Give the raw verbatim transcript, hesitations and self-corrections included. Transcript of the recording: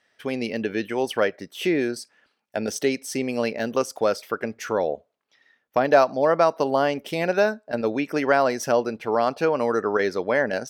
between the individual's right to choose and the state's seemingly endless quest for control. Find out more about the Line Canada and the weekly rallies held in Toronto in order to raise awareness.